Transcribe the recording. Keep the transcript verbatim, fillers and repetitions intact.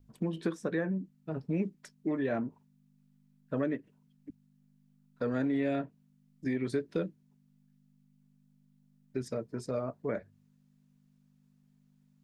هتموت وتخسر يعني؟ هتموت، قول يا عم. تمانية. تمانية زيرو ستة تسعة تسعة واحد.